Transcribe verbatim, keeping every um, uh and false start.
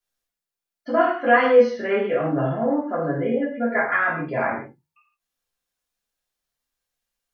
Twa frijers freegje om de hân fan de leaflike Abigail.